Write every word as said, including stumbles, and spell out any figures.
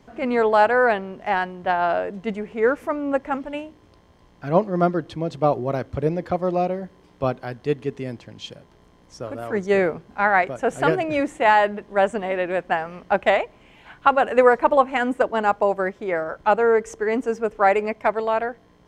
In your letter, and, and uh, did you hear from the company? I don't remember too much about what I put in the cover letter, but I did get the internship. So good that for was you. Good. All right, but so something you said resonated with them. Okay. How about, there were a couple of hands that went up over here. Other experiences with writing a cover letter?